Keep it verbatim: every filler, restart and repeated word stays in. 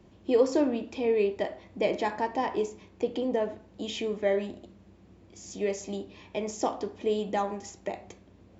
He also reiterated that Jakarta is taking the issue very seriously and sought to play down the spat